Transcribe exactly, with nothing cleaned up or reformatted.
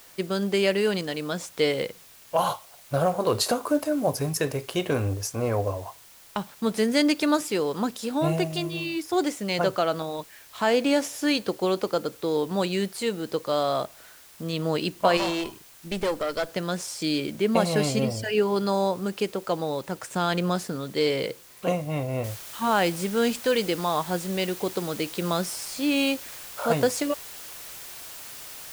自分でやるようになりまして、あ、なるほど。自宅でも全然できるんですね、ヨガは。あ、もう全然できますよ。まあ基え本的ー、にそうですね。だはい。からあの、入りやすいところとかだと、もう YouTube とかにもういっぱあいビデオが上がってますし、で、まあ初心者ええ用の向けとかもたくさんありますので、ええええええはい、自分一人でまあ始めることもできますし、はい。私は